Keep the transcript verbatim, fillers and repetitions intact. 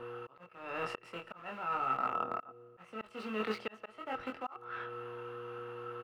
Donc euh, c'est quand même euh, assez vertigineux tout ce qui va se passer d'après toi.